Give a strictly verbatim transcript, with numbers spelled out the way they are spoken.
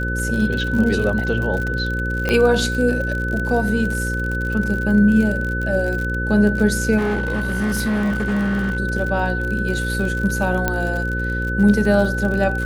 Sim, vês que uma vida dá muitas voltas. Eu acho que o Covid, pronto, a pandemia, uh, quando apareceu, revolucionou um bocadinho do trabalho e as pessoas começaram a, muitas delas a trabalhar por